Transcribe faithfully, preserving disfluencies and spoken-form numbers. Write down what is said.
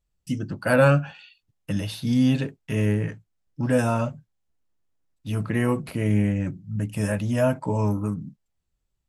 Si me tocara elegir eh, una edad, yo creo que me quedaría con